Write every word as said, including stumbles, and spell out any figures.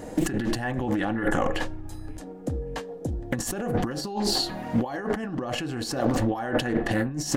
to detangle the undercoat. Instead of bristles, wire pin brushes are set with wire-type pins